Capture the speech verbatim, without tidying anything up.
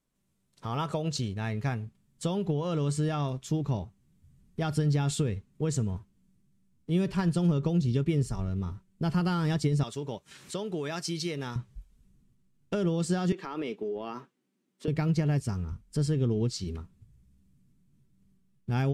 好，那供给来，你看中国、俄罗斯要出口，要增加税，为什么？因为碳中和供给就变少了嘛，那它当然要减少出口。中国要基建啊，俄罗斯要去卡美国啊，所以钢价在涨啊，这是一个逻辑嘛。来。